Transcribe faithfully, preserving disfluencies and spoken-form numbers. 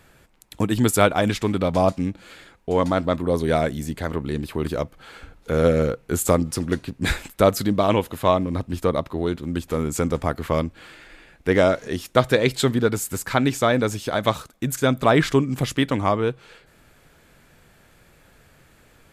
Und ich müsste halt eine Stunde da warten. Und meint mein Bruder so, ja, easy, kein Problem, ich hol dich ab. Äh, ist dann zum Glück da zu dem Bahnhof gefahren und hat mich dort abgeholt und mich dann ins Centerpark gefahren. Digga, ich dachte echt schon wieder, das, das kann nicht sein, dass ich einfach insgesamt drei Stunden Verspätung habe.